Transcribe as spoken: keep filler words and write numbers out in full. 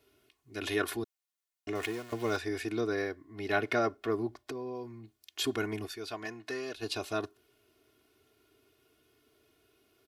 del real food, los ríos, ¿no? Por así decirlo, de mirar cada producto súper minuciosamente, rechazar